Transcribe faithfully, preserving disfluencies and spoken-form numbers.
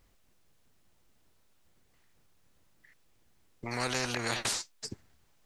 امال ايه اللي بيحصل؟